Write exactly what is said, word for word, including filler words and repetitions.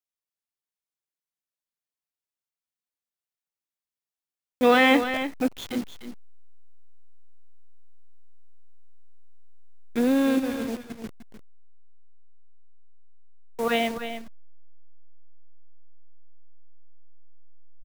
Ouais, ouais, ok. Hmm, ouais, ouais.